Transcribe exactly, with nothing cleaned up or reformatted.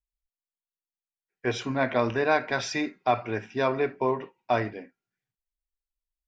Es una caldera casi apreciable por aire.